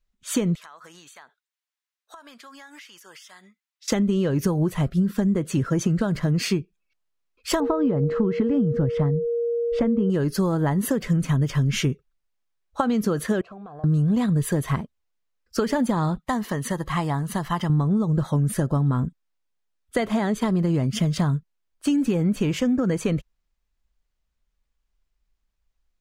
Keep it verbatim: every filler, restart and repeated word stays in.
线条和意象。画面中央是一座山，山顶有一座五彩缤纷的几何形状城市，上方远处是另一座山，山顶有一座蓝色城墙的城市。画面左侧充满了明亮的色彩，左上角淡粉色的太阳散发着朦胧的红色光芒，在太阳下面的远山上，精简且生动的线条